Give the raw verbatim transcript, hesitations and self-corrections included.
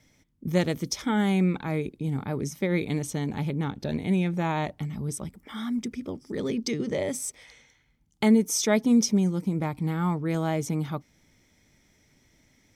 that at the time I, you know, I was very innocent. I had not done any of that. And I was like, Mom, do people really do this? And it's striking to me looking back now, realizing how